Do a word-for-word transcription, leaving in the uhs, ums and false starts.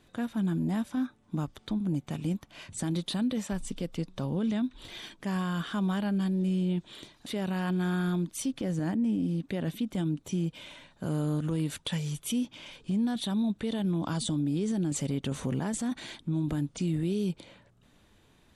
kafana amin'ny hafa mba hampitombo ny talenta. Zany rehetra zany resantsika teto daholo a, ka hamarana ny fiarahana amintsika zany mpiarafidy amin'ity uh, lohahevitra ity. Inona zany moa pera no azo amehezana izay rehetra voalaza momba n'ity hoe